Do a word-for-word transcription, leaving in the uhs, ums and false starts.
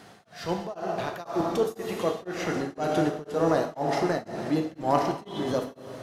সোমবার ঢাকা উত্তর city corporation নির্বাচনী প্রচারণায় অংশ নেন বিএনপি মহাসচিব মির্জা